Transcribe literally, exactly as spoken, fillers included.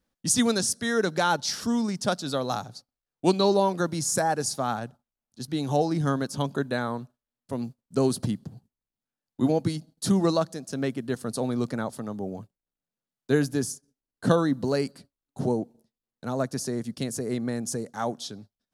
You see, when the Spirit of God truly touches our lives, we'll no longer be satisfied just being holy hermits hunkered down from those people. We won't be too reluctant to make a difference, only looking out for number one. There's this Curry Blake quote, and I like to say, if you can't say amen, say ouch, and